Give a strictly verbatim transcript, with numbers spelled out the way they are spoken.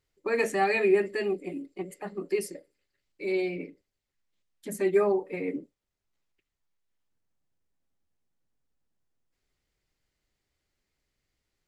puede que se haga evidente en, en, en estas noticias. Eh, qué sé yo, eh,